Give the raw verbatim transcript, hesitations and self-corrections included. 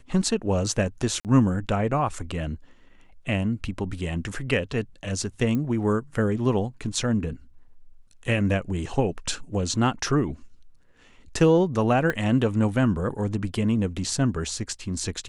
Hence it was that this rumor died off again, and people began to forget it as a thing we were very little concerned in, and that we hoped was not true. Till the latter end of November or the beginning of December sixteen sixty-four,